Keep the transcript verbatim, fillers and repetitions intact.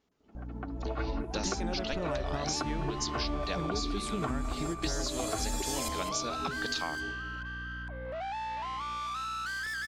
Das Streckenverweis wurde zwischen der Auslegung bis zur Sektorengrenze abgetragen.